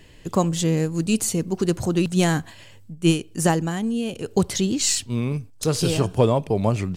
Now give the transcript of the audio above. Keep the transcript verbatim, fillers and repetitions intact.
Comme je vous dis, c'est beaucoup de produits viennent des Allemagnes et Autriche. Mmh. Ça, c'est et surprenant pour moi. Je,